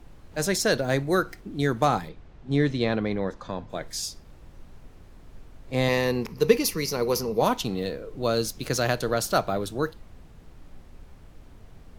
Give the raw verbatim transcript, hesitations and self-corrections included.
As I said, I work nearby, near the Anime North complex. And the biggest reason I wasn't watching it was because I had to rest up. I was working.